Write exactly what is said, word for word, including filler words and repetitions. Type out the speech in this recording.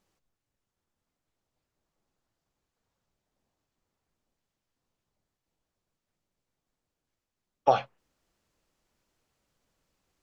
Ôi,